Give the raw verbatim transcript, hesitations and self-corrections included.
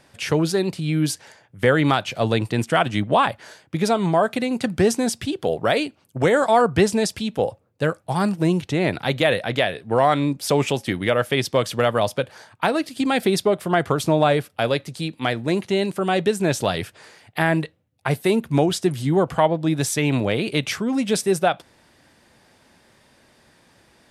chosen to use very much a LinkedIn strategy. Why? Because I'm marketing to business people, right? Where are business people? They're on LinkedIn. I get it. I get it. We're on socials too. We got our Facebooks or whatever else. But I like to keep my Facebook for my personal life. I like to keep my LinkedIn for my business life. And I think most of you are probably the same way. It truly just is that